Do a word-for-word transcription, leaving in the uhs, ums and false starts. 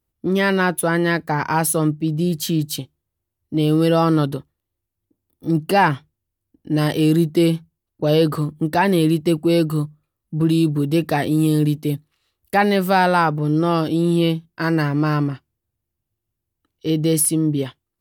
ihe a na-atụ anya ka asọmpi dị iche iche na-ewere ọnọdụ nke a na-erite kwa ego nke a na-eritekwa ego buru ibu dịka ihe nrite. Kanịval a bụ nnọọ ihe a na-ama ama. Edesimbịa.